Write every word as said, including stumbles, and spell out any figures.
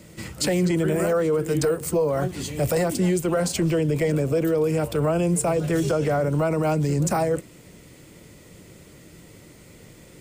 changing in an area with a dirt floor. If they have to use the restroom during the game, they literally have to run inside their dugout and run around the entire